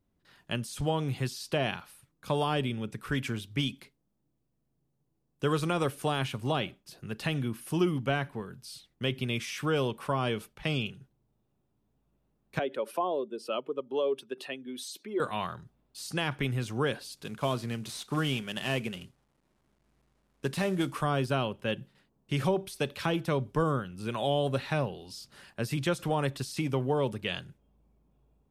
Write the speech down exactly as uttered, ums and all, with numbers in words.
and swung his staff, colliding with the creature's beak. There was another flash of light, and the Tengu flew backwards, making a shrill cry of pain. Kaito followed this up with a blow to the Tengu's spear arm, snapping his wrist and causing him to scream in agony. The Tengu cries out that he hopes that Kaito burns in all the hells, as he just wanted to see the world again.